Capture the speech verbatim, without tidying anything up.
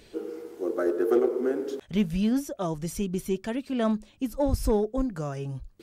or by development. Reviews of the C B C curriculum is also ongoing.